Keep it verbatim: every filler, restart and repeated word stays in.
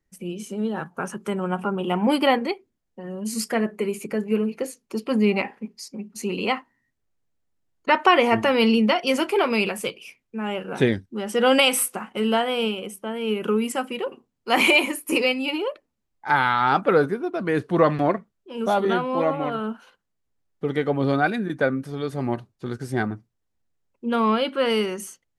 Sí, sí, mira, vas a tener una familia muy grande, eh, sus características biológicas, entonces pues diría, es mi posibilidad. La pareja Sí. también linda, y eso que no me vi la serie, la verdad. Sí. Voy a ser honesta, es la de esta de Ruby Zafiro, la de Steven Universe. Ah, pero es que esto también es puro amor. Es Está un bien, puro amor. amor. Porque como son aliens, literalmente solo es amor. Solo es que se aman. No, y pues.